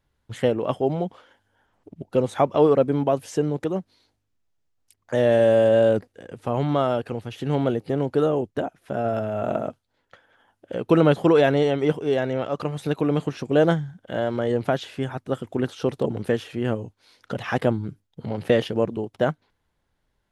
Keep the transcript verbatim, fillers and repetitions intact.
خاله اخو امه، وكانوا صحاب قوي قريبين من بعض في السن وكده. آه، فهم كانوا فاشلين هما الاتنين وكده وبتاع. ف كل ما يدخلوا يعني يخ- يعني اكرم حسني ده كل ما يدخل شغلانه آه، ما ينفعش فيها، حتى دخل كليه الشرطه وما ينفعش فيها، وكان حكم وما ينفعش برضه وبتاع.